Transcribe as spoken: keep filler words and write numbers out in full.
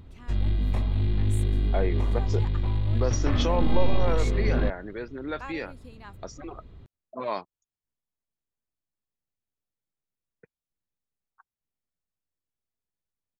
ايوه بس بس ان شاء الله فيها، يعني باذن الله فيها. اصل أنا- اه